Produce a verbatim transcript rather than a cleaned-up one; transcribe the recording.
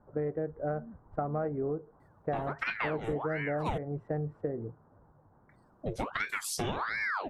created a summer youth camp where children learn tennis and sailing.